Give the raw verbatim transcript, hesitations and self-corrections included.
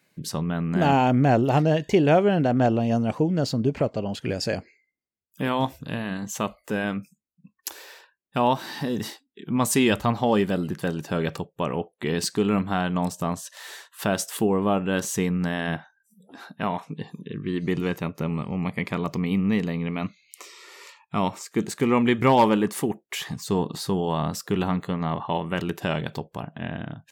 Gibson, men... Nej, mell- han är, tillhör den där mellangenerationen som du pratade om, skulle jag säga. Ja, eh, så att... Eh, ja, man ser ju att han har ju väldigt, väldigt höga toppar, och eh, skulle de här någonstans fast forward sin... Eh, ja, rebuild vet jag inte om, om man kan kalla att de är inne i längre, men... Ja, skulle, skulle de bli bra väldigt fort så, så skulle han kunna ha väldigt höga toppar. Eh,